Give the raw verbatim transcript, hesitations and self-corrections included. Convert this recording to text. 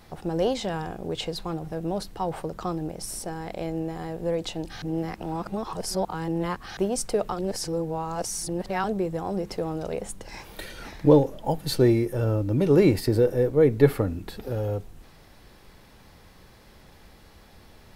of Malaysia, which is one of the most powerful economies uh, in uh, the region. These two will be the only two on the list. Well, obviously, uh, the Middle East is a, a very different uh,